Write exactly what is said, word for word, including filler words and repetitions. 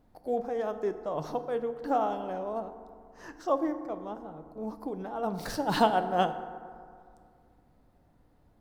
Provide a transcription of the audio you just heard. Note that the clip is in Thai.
กูพยายามติดต่อเขาไปทุกทางแล้วอะเขาพิมพ์กลับมาหากูว่ากูน่ารำคาญอะ